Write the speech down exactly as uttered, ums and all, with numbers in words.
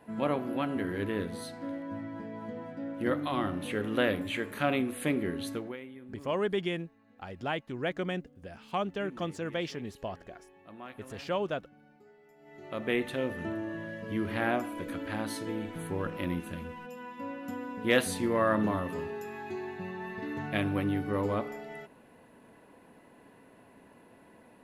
What a wonder it is. Your arms, your legs, your cutting fingers, the way you move. Before we begin, I'd like to recommend the Hunter Conservationist podcast. It's a show that... A Beethoven. You have the capacity for anything. Yes, you are a marvel. And when you grow up,